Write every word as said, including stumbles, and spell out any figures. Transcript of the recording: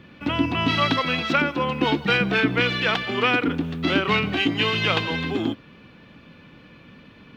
No, no, no ha comenzado, no te debes de apurar, pero el niño ya no pudo.